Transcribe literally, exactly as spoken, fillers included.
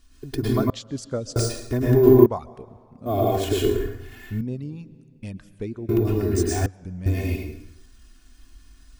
to the much discussed tempo rubato. Oh, sure. Many and fatal blows have been made.